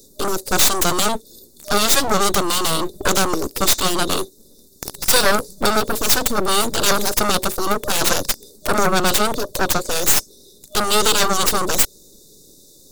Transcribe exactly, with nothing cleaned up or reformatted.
Enligt kristendomen och jag såg både meningen och dem Christianity. Sedan, när min professor tog mig att I would have to make a formal project from a religion purposes and knew that I wanted to invest